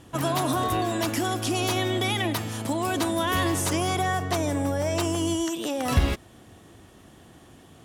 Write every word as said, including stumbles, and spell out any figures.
I'll go home and cook him dinner, pour the wine and sit up and wait, yeah.